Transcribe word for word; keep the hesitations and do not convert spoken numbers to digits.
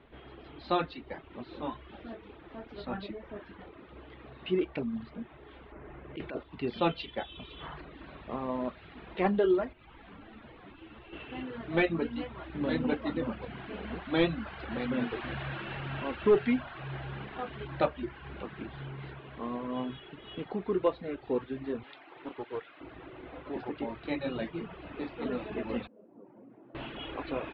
सांची का सं सांची फिर एकताल भन्नुस् न एकताल त्यो सांची का अ क्यान्डल लाई मेणबत्ती मेणबत्ती नै भन्छ मेण मेणबत्ती टोपी टपली टपली अ कुकुर बस्ने खोर जुन चाहिँ कुकुर कुकुर क्यान्डल लाई के त्यसले अच्छा